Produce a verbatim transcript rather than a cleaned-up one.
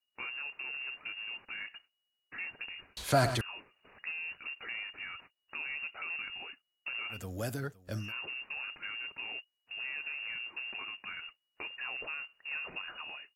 Factor. The weather and